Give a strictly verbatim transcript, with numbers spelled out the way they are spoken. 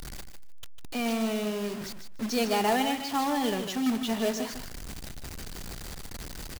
eh, llegar a ver el Chavo del ocho muchas veces